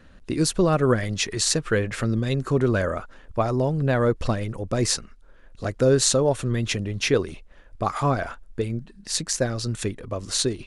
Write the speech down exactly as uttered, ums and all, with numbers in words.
The Uspallata Range is separated from the main Cordillera by a long narrow plain or basin, like those so often mentioned in Chile, but higher, being six thousand feet above the sea.